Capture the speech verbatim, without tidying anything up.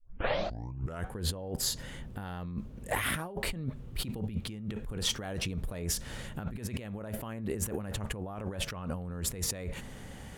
back results. Um, how can people begin to put a strategy in place? Uh, because again, what I find is that when I talk to a lot of restaurant owners, they say,